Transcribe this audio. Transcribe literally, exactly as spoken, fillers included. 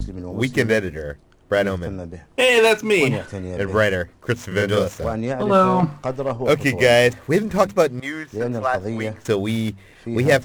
Weekend editor, Brad Oman. Hey, that's me. And writer, Christopher Mendoza. Hello. Okay, guys, we haven't talked about news since last week, so we we have